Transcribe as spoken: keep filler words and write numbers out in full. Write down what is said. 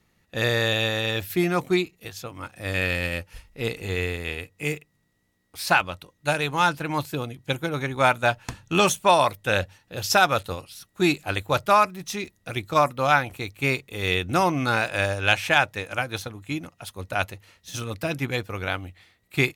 Eh, fino qui, insomma, eh, eh, eh, eh, sabato daremo altre emozioni per quello che riguarda lo sport. Eh, sabato qui alle quattordici. Ricordo anche che eh, non eh, lasciate Radio San Luchino, ascoltate, ci sono tanti bei programmi che